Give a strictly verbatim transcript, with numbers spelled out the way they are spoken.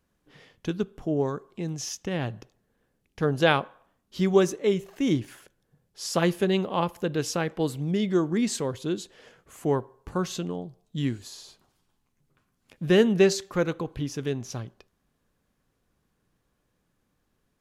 to the poor instead. Turns out he was a thief, siphoning off the disciples' meager resources for personal use. Then this critical piece of insight.